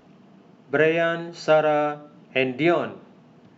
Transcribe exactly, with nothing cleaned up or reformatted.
Brayan Sara and Deon